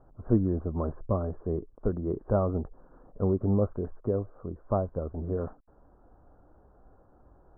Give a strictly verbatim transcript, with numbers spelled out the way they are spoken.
The figures of my spy say thirty-eight thousand, and we can muster scarcely five thousand here.